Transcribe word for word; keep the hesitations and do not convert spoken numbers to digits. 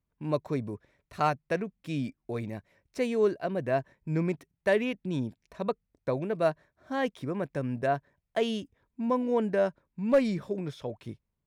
ꯃꯈꯣꯏꯕꯨ ꯊꯥ ꯇꯔꯨꯛꯀꯤ ꯑꯣꯏꯅ ꯆꯌꯣꯜ ꯑꯃꯗ ꯅꯨꯃꯤꯠ ꯇꯔꯦꯠꯅꯤ ꯊꯕꯛ ꯇꯧꯅꯕ ꯍꯥꯏꯈꯤꯕ ꯃꯇꯝꯗ ꯑꯩ ꯃꯉꯣꯟꯗ ꯃꯩ ꯍꯧꯅ ꯁꯥꯎꯈꯤ꯫